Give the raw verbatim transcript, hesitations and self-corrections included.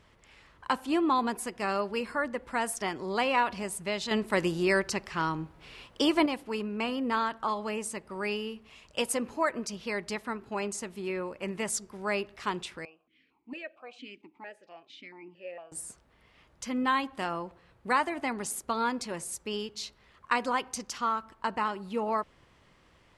A few moments ago, we heard the President lay out his vision for the year to come. Even if we may not always agree, it's important to hear different points of view in this great country. We appreciate the President sharing his. Tonight, though, rather than respond to a speech, I'd like to talk about your